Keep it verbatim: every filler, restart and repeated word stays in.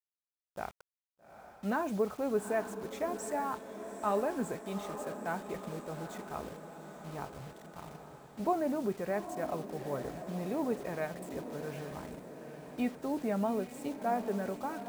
Так, наш бурхливий секс почався, але не закінчився так, як ми того чекали. Я того чекала. Бо не любить ерекція алкоголю, не любить ерекція переживань. І тут я мала всі карти на руках